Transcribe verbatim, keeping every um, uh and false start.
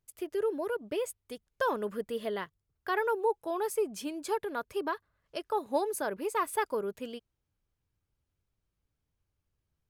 ସ୍ଥିତିରୁ ମୋର ବେଶ୍ ତିକ୍ତ ଅନୁଭୂତି ହେଲା, କାରଣ ମୁଁ କୌଣସି ଝିଞ୍ଝଟ ନଥିବା ଏକ ହୋମ୍ ସର୍ଭିସ୍ ଆଶା କରୁଥିଲି।